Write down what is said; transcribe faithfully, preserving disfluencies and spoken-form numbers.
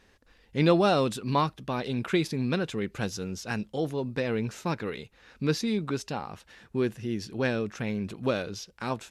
In a world marked by increasing military presence and overbearing thuggery, Monsieur Gustave, with his well-trained words, outfitted